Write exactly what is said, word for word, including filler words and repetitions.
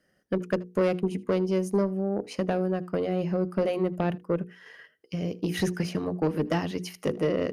Na przykład po jakimś błędzie znowu siadały na konia, jechały kolejny parkour, yy, i wszystko się mogło wydarzyć wtedy